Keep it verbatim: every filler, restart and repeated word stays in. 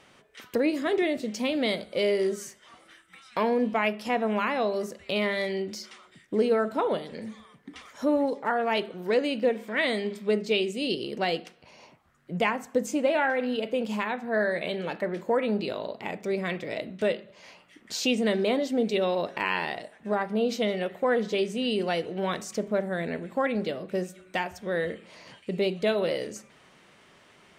three hundred Entertainment is owned by Kevin Liles and Leor Cohen, who are like really good friends with Jay-Z. Like that's, but see, they already, I think, have her in like a recording deal at three hundred, but she's in a management deal at Roc Nation. And of course, Jay-Z like wants to put her in a recording deal because that's where the big dough is.